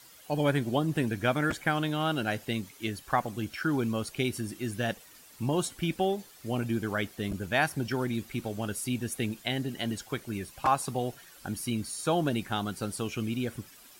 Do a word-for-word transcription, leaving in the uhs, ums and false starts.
Although I think one thing the governor's counting on, and I think is probably true in most cases, is that most people want to do the right thing. The vast majority of people want to see this thing end and end as quickly as possible. I'm seeing so many comments on social media from